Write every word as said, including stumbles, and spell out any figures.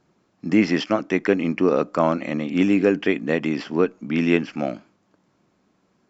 this is not taken into account an illegal trade that is worth billions more